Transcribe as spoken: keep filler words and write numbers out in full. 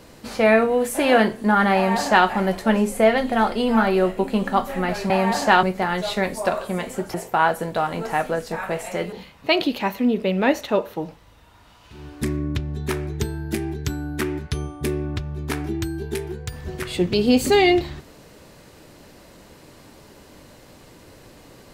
Cheryl, we'll see you at nine A M sharp on the twenty-seventh, and I'll email you a booking confirmation A M sharp with our insurance documents such as bars and dining table as requested. Thank you, Catherine, you've been most helpful. Should be here soon.